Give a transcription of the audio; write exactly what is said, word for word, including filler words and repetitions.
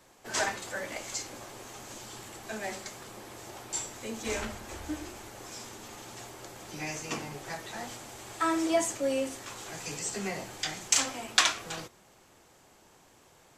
correct verdict. Okay. Thank you. Do you guys need any prep time? Um, yes, please. Okay, just a minute, okay? Okay.